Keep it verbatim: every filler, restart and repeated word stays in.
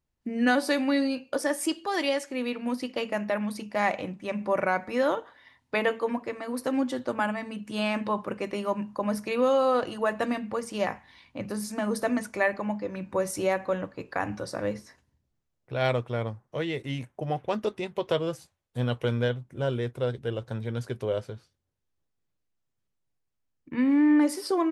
No soy muy, o sea, sí podría escribir música y cantar música en tiempo rápido, pero como que me gusta mucho tomarme mi tiempo, porque te digo, como escribo igual también poesía, entonces me gusta mezclar como que mi poesía con lo que canto, ¿sabes? Claro, claro. Oye, ¿y como cuánto tiempo tardas en aprender la letra de las canciones que tú haces? Mm, esa es